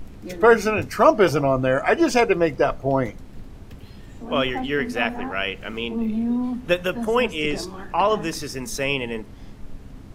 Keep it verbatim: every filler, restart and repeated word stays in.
You know? President Trump isn't on there. I just had to make that point. Well, you're, you're exactly right. I mean, the, the point is, all of this is insane, and in,